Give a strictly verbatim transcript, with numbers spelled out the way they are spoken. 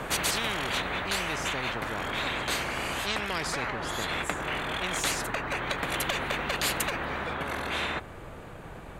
Mm, in this stage of life, in my circumstance, in